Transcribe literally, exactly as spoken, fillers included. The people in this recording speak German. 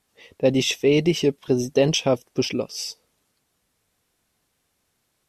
Da die schwedische Präsidentschaft beschloss.